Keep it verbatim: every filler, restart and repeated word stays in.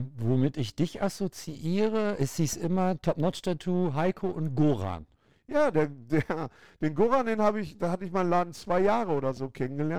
womit ich dich assoziiere, es hieß immer Top-Notch-Tattoo, Heiko und Goran. Ja, der, der, den Goran, den habe ich, da hatte ich meinen Laden zwei Jahre oder so kennengelernt.